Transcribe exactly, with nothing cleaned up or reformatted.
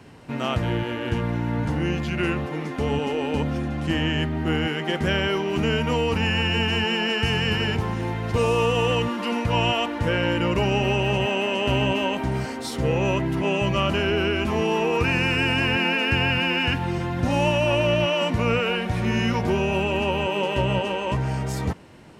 나는 의지를 품고 기쁘게 배우는 어린 존중과 배려로 소통하는 어린 꿈을 키우고